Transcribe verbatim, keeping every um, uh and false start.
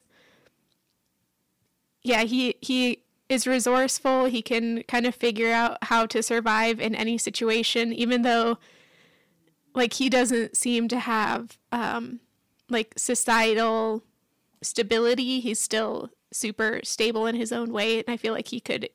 yeah, he he is resourceful. He can kind of figure out how to survive in any situation, even though, like, he doesn't seem to have, um, like, societal stability. He's still super stable in his own way, and I feel like he could